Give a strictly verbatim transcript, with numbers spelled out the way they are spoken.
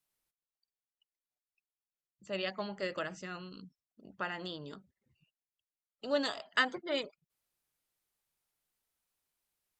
Sería como que decoración para niño. Y bueno, antes de,